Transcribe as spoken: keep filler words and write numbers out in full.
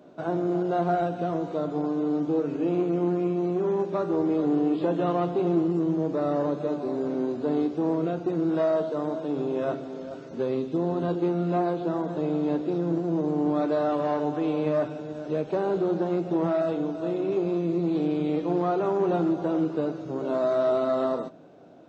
أنها كوكب دري يوقد من شجرة مباركة زيتونة لا شرقية زيتونة لا شرقية ولا غربية يكاد زيتها يضيء ولو لم تمسسه نار